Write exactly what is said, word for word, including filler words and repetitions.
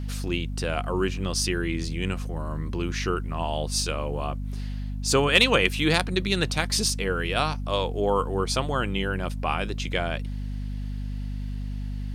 Fleet uh, original series uniform, blue shirt and all. So, uh, so anyway, if you happen to be in the Texas area uh, or or somewhere near enough by that you got